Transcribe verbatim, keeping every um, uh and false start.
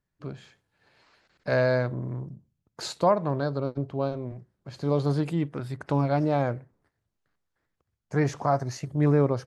Pois. Ahm, que se tornam, né, durante o ano as estrelas das equipas e que estão a ganhar três, quatro e cinco mil euros